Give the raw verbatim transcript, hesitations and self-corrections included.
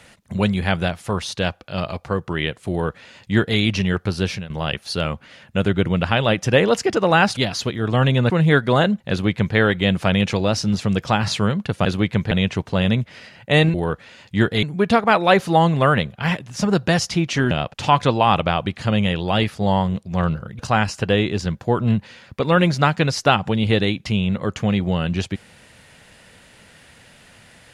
when you have that first step uh, appropriate for your age and your position in life. So another good one to highlight today. Let's get to the last. Yes, what you're learning in the one here, Glenn, as we compare again financial lessons from the classroom to as we compare financial planning and for your age. We talk about lifelong learning. I, some of the best teachers uh, talked a lot about becoming a lifelong learner. Class today is important, but learning's not going to stop when you hit eighteen or twenty-one. Just be